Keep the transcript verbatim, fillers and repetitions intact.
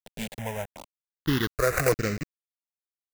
перед просмотром